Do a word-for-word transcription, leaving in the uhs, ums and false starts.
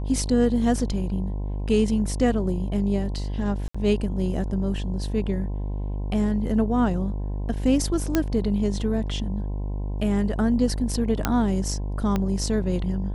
He stood hesitating, gazing steadily and yet half vacantly at the motionless figure, and in a while a face was lifted in his direction, and undisconcerted eyes calmly surveyed him.